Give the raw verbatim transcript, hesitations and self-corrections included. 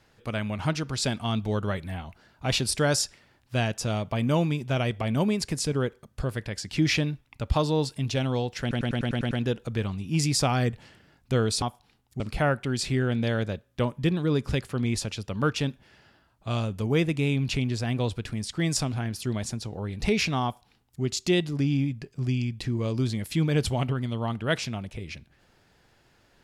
but I'm one hundred percent on board right now. I should stress that uh, by no me- that I by no means consider it perfect execution. The puzzles in general trend- trend- trend- trend- trended a bit on the easy side. There are some, some characters here and there that don't didn't really click for me, such as the merchant. Uh, the way the game changes angles between screens sometimes threw my sense of orientation off, which did lead lead to uh, losing a few minutes wandering in the wrong direction on occasion.